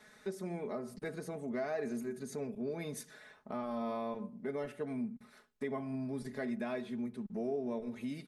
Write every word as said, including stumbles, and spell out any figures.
são, as letras são vulgares, as letras são ruins. Ah, eu não acho que é um- tem uma musicalidade muito boa, um ritmo